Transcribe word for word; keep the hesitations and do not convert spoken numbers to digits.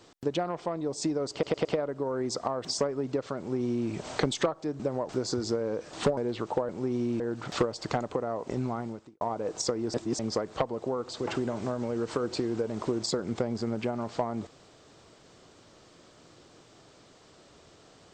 The general fund, you'll see those categories are slightly differently constructed than what this is a form that is required for us to kind of put out in line with the audit. So you see things like public works, which we don't normally refer to, that includes certain things in the general fund.